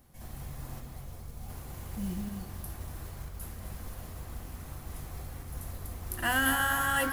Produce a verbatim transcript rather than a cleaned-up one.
Ai,